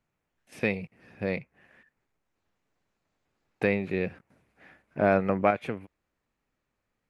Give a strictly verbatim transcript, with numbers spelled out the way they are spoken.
Sim, sim. Entendi. É, não bate.